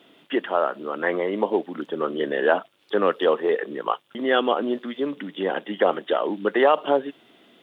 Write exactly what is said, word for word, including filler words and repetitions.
ပြစ်ထားတာမျိုးနိုင်ငံရေးမဟုတ်ဘူးလို့ကျွန်တော်မြင်တယ်ဗျာကျွန်တော်တယောက်တည်းအမြင်မှာဒီနေရာမှာအမြင်တူချင်းမတူချင်းအဓိကမကြဘူးမတရားဖန်ဆီး